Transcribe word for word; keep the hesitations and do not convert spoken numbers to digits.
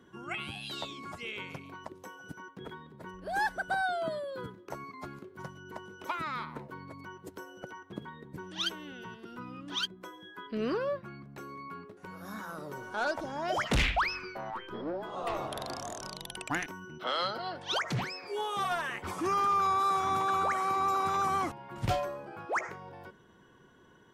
Crazy! Woohoo! Pow! Hmm? Wow. Okay. Whoa. Huh? What?